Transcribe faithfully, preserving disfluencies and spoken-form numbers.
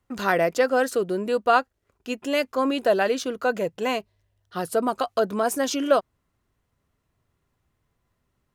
भाड्याचें घर सोदून दिवपाक कितले कमी दलाली शुल्क घेतले हाचो म्हाका अदमास नाशिल्लो.